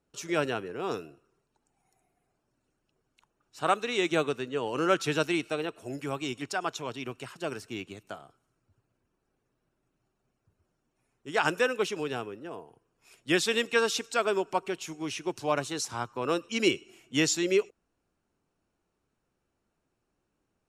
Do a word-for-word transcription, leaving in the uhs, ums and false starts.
중요하냐면은 사람들이 얘기하거든요. 어느 날 제자들이 있다 그냥 공교하게 얘기를 짜맞춰가지고 이렇게 하자 그래서 얘기했다. 이게 안 되는 것이 뭐냐면요, 예수님께서 십자가에 못 박혀 죽으시고 부활하신 사건은 이미 예수님이